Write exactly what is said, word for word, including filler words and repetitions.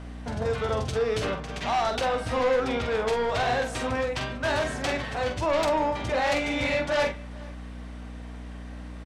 حب ربنا على ظلم وقسوة ناس بتحبهم جايبك